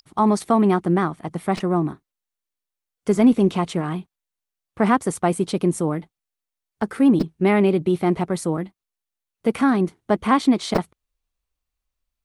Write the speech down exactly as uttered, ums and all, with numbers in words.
almost foaming out the mouth at the fresh aroma. Does anything catch your eye? Perhaps a spicy chicken sword? A creamy, marinated beef and pepper sword? The kind, but passionate chef